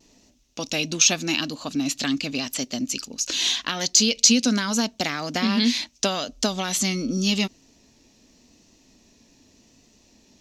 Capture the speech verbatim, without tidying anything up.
po tej duševnej a duchovnej stránke viacej ten cyklus. Ale či, či je to naozaj pravda, mm-hmm. to, to vlastne neviem.